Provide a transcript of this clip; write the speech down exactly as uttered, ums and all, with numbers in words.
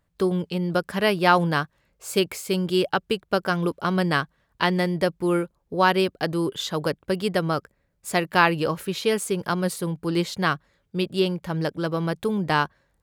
ꯇꯨꯡ ꯏꯟꯕ ꯈꯔ ꯌꯥꯎꯅ ꯁꯤꯈꯁꯤꯡꯒꯤ ꯑꯄꯤꯛꯄ ꯀꯥꯡꯂꯨꯞ ꯑꯃꯅ ꯑꯥꯅꯟꯗꯄꯨꯔ ꯋꯥꯔꯦꯞ ꯑꯗꯨ ꯁꯧꯒꯠꯄꯒꯤꯗꯃꯛ ꯁꯔꯀꯥꯔꯒꯤ ꯑꯣꯐꯤꯁ꯭ꯌꯦꯜꯁꯤꯡ ꯑꯃꯁꯨꯡ ꯄꯨꯂꯤꯁꯅ ꯃꯤꯠꯌꯦꯡ ꯊꯝꯂꯛꯂꯕ ꯃꯇꯨꯡꯗ